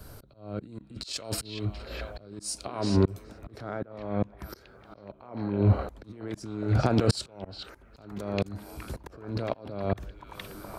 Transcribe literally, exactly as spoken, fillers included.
uh, in each of uh, this arm, we can add a uh, arm begin with underscore and um, print out the